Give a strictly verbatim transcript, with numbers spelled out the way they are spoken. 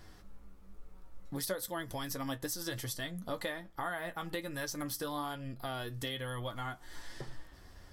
we start scoring points, and I'm like, this is interesting. Okay, all right, I'm digging this, and I'm still on uh, data or whatnot.